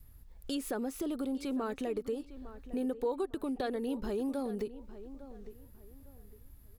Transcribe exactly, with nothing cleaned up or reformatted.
ఈ సమస్యల గురించి మాట్లాడితే నిన్ను పోగొట్టుకుంటానని భయంగా ఉంది.